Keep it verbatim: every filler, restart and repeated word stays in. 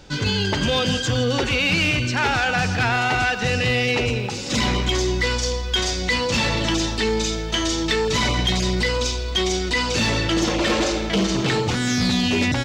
মন চুরি ছাড়া কাজ নেই।